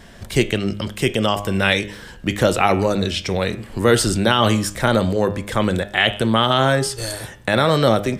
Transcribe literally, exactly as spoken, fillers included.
kicking I'm kicking off the night because I run this joint. Versus now he's kind of more becoming the act in my eyes. Yeah. And I don't know, I think